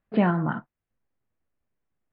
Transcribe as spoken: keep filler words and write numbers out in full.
这样吗？